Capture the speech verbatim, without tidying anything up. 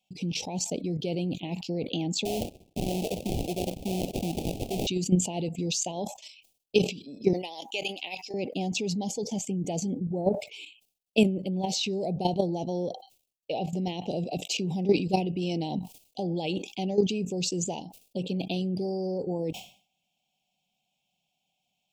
You can trust that you're getting accurate answers. And if you issues inside of yourself, if you're not getting accurate answers, muscle testing doesn't work in unless you're above a level of the map of, of two hundred. You got to be in a, a light energy versus a, like an anger or